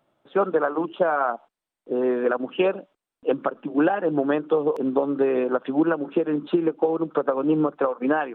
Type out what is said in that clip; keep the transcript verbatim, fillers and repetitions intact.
de la lucha eh, de la mujer, en particular en momentos en donde la figura de la mujer en Chile cobra un protagonismo extraordinario.